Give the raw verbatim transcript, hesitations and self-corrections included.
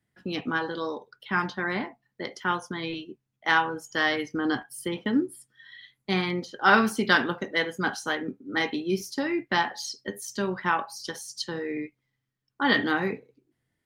looking at my little counter app that tells me hours, days, minutes, seconds. And I obviously don't look at that as much as I maybe used to, but it still helps just to, I don't know,